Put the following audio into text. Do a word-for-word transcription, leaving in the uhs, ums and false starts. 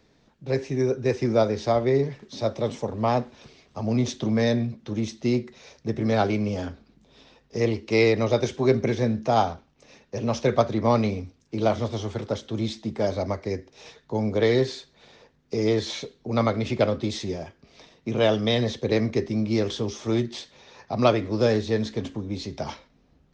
Red de Ciudades Ave s'ha transformat en un instrument turístic de primera línia. El que nosaltres puguem presentar el nostre patrimoni i les nostres ofertes turístiques en aquest congrés és una magnífica notícia i realment esperem que tingui els seus fruits amb la vinguda de gent que ens pugui visitar.